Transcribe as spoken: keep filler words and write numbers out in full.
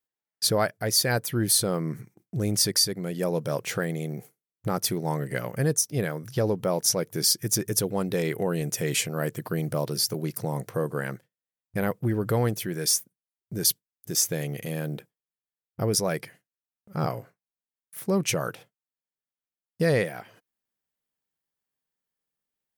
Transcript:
So I, I sat through some Lean Six Sigma yellow belt training not too long ago. And it's, you know, yellow belt's like this, it's a, it's a one day orientation, right? The green belt is the week long program. And I, we were going through this, this, this thing. And I was like, oh, flowchart. Yeah, yeah, yeah.